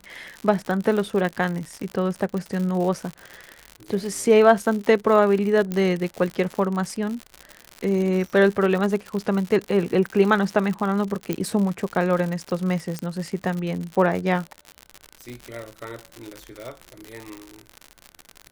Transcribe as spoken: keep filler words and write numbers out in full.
bastante los huracanes y toda esta cuestión nubosa. Entonces sí hay bastante probabilidad de, de cualquier formación, eh, pero el problema es de que justamente el, el clima no está mejorando porque hizo mucho calor en estos meses. No sé si también por allá. Sí, claro, acá en la ciudad también